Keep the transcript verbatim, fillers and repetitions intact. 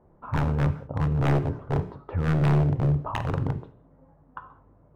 I left only the fit to remain in Parliament.